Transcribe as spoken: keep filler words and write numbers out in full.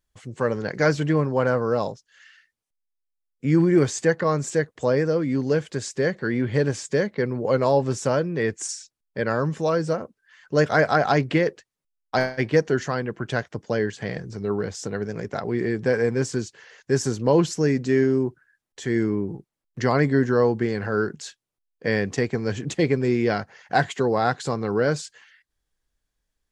in front of the net. Guys are doing whatever else. You do a stick on stick play though. You lift a stick or you hit a stick, and and all of a sudden it's an arm flies up. Like I I, I get I get they're trying to protect the players' hands and their wrists and everything like that. We that, and this is this is mostly due to Johnny Gaudreau being hurt and taking the taking the uh, extra wax on the wrist.